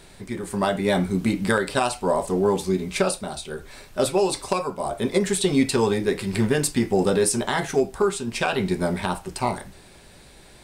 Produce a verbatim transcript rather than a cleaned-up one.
computer from I B M who beat Garry Kasparov, the world's leading chess master, as well as Cleverbot, an interesting utility that can convince people that it's an actual person chatting to them half the time.